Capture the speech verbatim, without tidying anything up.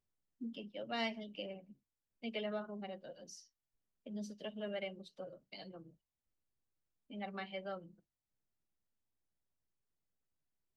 que Jehová es el que, el que los va a juzgar a todos. Y nosotros lo veremos todo en, el- en Armagedón.